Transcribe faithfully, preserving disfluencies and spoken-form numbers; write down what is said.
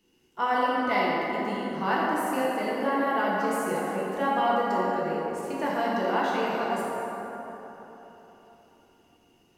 आलम्टैट् इति भारतस्य तेलङ्गाना राज्यस्य हैदराबाद जनपदे स्थितः जलाशयः अस्ति।